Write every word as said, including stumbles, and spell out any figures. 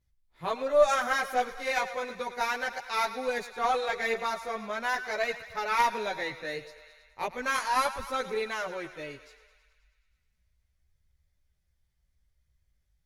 हमरो अहाँ सबके अपन दोकानक आगू स्टॉल लगयबासँ मना करैत खराब लगैत अछि। अपना आपसँ घृणा होइत अछि।